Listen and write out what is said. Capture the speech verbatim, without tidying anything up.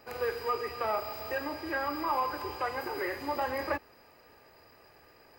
as pessoas estão denunciando uma obra que está em andamento. Não dá nem para